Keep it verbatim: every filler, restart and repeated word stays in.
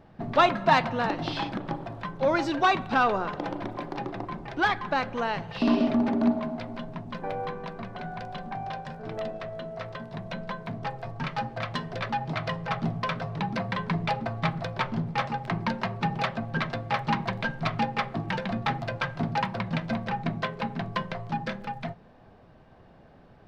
White backlash. Or is it white power? Black backlash.